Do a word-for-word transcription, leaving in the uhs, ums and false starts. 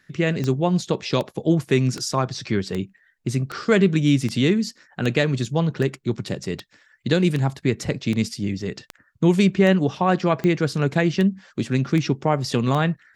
V P N is a one-stop shop for all things cybersecurity. It's incredibly easy to use, and again, with just one click, you're protected. You don't even have to be a tech genius to use it. NordVPN will hide your I P address and location, which will increase your privacy online,